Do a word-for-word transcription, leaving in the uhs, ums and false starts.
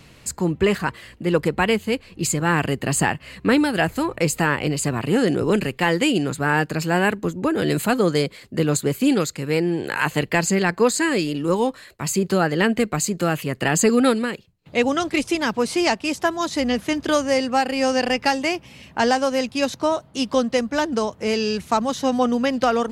compleja de lo que parece y se va a retrasar. Mai Madrazo está en ese barrio, de nuevo en Recalde, y nos va a trasladar, pues bueno, el enfado de, de los vecinos que ven acercarse la cosa y luego pasito adelante, pasito hacia atrás. Egunon, Mai. Egunon, Cristina, pues sí, aquí estamos en el centro del barrio de Recalde, al lado del kiosco y contemplando el famoso monumento al hormigón